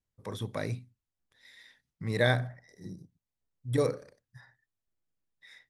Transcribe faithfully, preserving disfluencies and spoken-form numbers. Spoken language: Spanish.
por su país. Mira, yo,